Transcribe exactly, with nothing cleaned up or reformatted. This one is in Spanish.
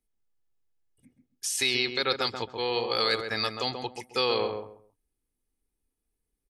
Sí, pero tampoco, a ver, te noto un poquito,